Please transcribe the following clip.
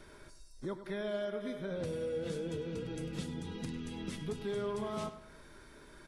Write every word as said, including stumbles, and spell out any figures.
Eu quero viver do teu lado.